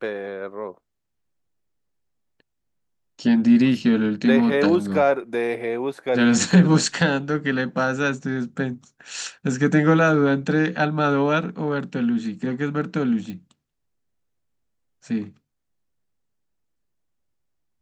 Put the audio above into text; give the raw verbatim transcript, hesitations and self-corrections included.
Perro. ¿Quién dirigió el último Dejé de tango? buscar, dejé de buscar Ya y lo me estoy salió. buscando, ¿qué le pasa? Estoy despen- Es que tengo la duda entre Almodóvar o Bertolucci. Creo que es Bertolucci. Sí.